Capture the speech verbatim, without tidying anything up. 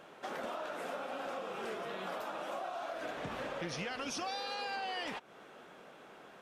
Here's Januzaj!